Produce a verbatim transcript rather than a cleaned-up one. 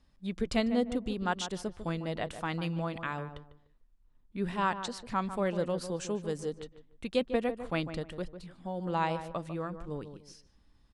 You pretended to be much disappointed at finding Moyne out. You had just come for a little social visit to get better acquainted with the home life of your employees.